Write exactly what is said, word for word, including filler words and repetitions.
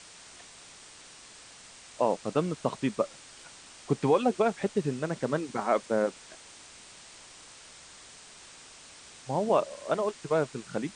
اه فده من التخطيط بقى. كنت بقول لك بقى في حته ان انا كمان بع... ب... ما هو انا قلت بقى في الخليج